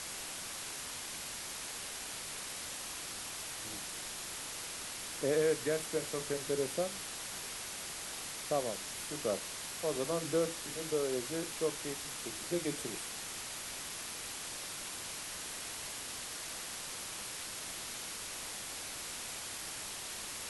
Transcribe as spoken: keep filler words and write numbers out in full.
E, evet, gerçekten çok enteresan. Tamam, süper. O zaman dört günü böylece çok keyifli bir şekilde geçirir.